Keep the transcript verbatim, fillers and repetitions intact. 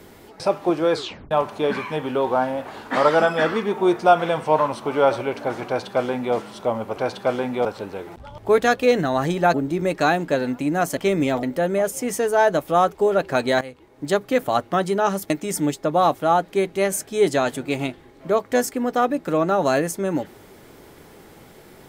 सबको जो है आउट किया, जितने भी लोग आए हैं, और अगर हमें अभी भी कोई इत्ला मिले हम फ़ौरन उसको जो है आइसोलेट करके टेस्ट कर लेंगे और उसका हमें टेस्ट कर लेंगे और चल जाएगी। कोयटा के नवाही इलाकुंडी में कायम करंटीना सके मियाँ सेंटर में अस्सी से ज़ायद अफराद को रखा गया है, जबकि फातिमा जिनाह पैंतीस मुश्तबा अफराद के टेस्ट किए जा चुके हैं। डॉक्टर्स के मुताबिक कोरोना वायरस में